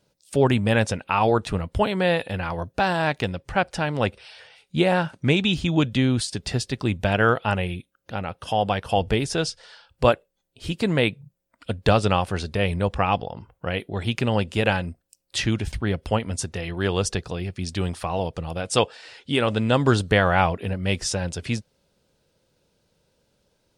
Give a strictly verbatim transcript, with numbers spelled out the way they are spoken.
forty minutes, an hour to an appointment, an hour back, and the prep time. Like, yeah, maybe he would do statistically better on a on a call-by-call basis, but he can make a dozen offers a day, no problem, right? Where he can only get on two to three appointments a day, realistically, if he's doing follow-up and all that. So, you know, the numbers bear out, and it makes sense. If he's